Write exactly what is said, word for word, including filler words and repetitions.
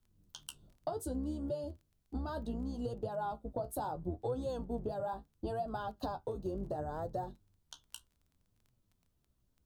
Otu n'ime mmadụ niile bịara akwụkwọ taa bụ onye mbụ bịara nyere m aka oge m dara ada.